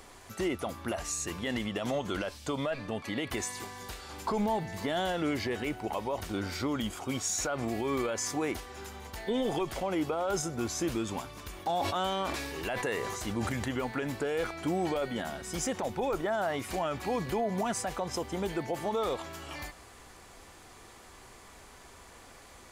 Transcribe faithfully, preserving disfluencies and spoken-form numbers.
est en place, c'est bien évidemment de la tomate dont il est question. Comment bien le gérer pour avoir de jolis fruits savoureux à souhait? On reprend les bases de ses besoins. En un, la terre. Si vous cultivez en pleine terre, tout va bien. Si c'est en pot, eh bien, il faut un pot d'au moins cinquante centimètres de profondeur.